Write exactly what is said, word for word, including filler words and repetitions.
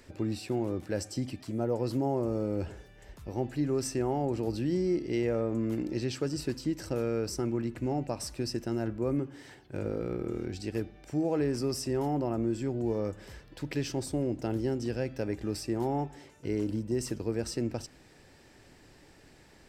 Pollution euh, plastique qui malheureusement euh, remplit l'océan aujourd'hui et, euh, et j'ai choisi ce titre euh, symboliquement parce que c'est un album, euh, je dirais, pour les océans dans la mesure où euh, toutes les chansons ont un lien direct avec l'océan et l'idée c'est de reverser une partie